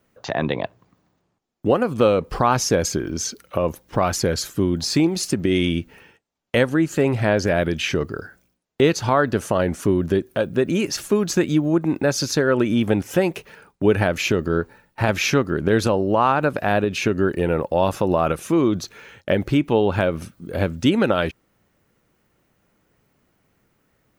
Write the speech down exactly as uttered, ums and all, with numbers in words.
to ending it. One of the processes of processed food seems to be everything has added sugar. It's hard to find food that uh, that eats foods that you wouldn't necessarily even think would have sugar, have sugar. There's a lot of added sugar in an awful lot of foods, and people have have demonized